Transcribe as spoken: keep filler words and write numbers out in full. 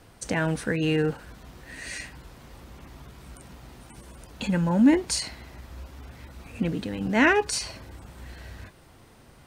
down for you in a moment. You're going to be doing that.